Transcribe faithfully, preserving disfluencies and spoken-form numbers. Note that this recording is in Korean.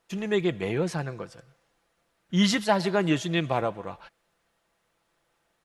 주님에게 매여 사는 거잖아요. 이십사 시간 예수님 바라보라.